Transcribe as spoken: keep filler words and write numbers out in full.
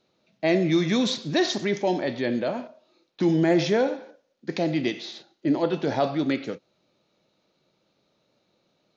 And you use this reform agenda to measure the candidates in order to help you make your